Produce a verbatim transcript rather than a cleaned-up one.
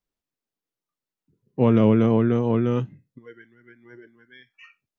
Hola, hola, hola, hola. Nueve, nueve, nueve, nueve.